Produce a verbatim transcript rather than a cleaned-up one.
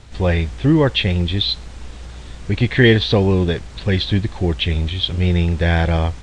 play through our changes. We could create a solo that plays through the chord changes, meaning that uh,